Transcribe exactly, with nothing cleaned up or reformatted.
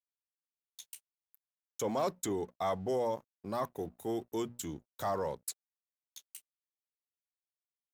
Tomato abụọ n'akụkụ otu karọt.